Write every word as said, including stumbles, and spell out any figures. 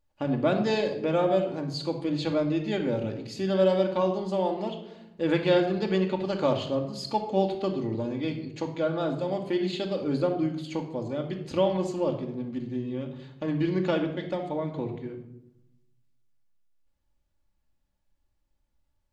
Hani ben de beraber, hani Skop Velişe bendeydi ya bir ara. İkisiyle beraber kaldığım zamanlar eve geldiğimde beni kapıda karşılardı. Skop koltukta dururdu. Hani ge- çok gelmezdi ama Felicia'da özlem duygusu çok fazla. Yani bir travması var kedinin, bildiğin ya. Hani birini kaybetmekten falan korkuyor.